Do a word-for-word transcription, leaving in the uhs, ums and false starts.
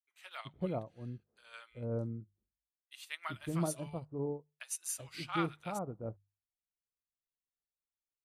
Im Keller. Im Keller. Und, und ähm, ich denke mal, einfach, denk mal so, einfach so, es ist so es schade, ist so schade dass, dass